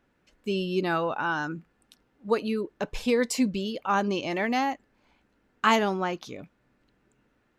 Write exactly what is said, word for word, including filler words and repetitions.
the, you know, um, what you appear to be on the internet, I don't like you.